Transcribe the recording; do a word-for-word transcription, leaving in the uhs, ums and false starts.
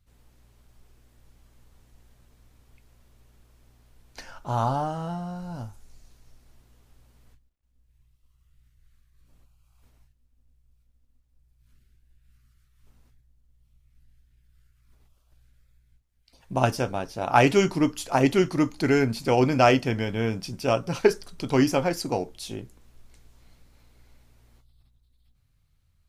아, 맞아, 맞아. 아이돌 그룹, 아이돌 그룹들은 진짜 어느 나이 되면은 진짜 할 수- 더 이상 할 수가 없지.